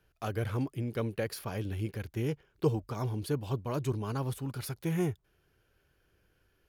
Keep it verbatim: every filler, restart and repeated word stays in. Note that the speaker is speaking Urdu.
اگر ہم انکم ٹیکس فائل نہیں کرتے تو حکام ہم سے بہت بڑا جرمانہ وصول کر سکتے ہیں۔